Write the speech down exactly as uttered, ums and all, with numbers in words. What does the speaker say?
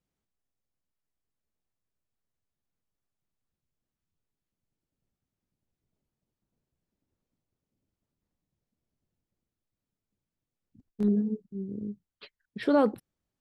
嗯嗯，说到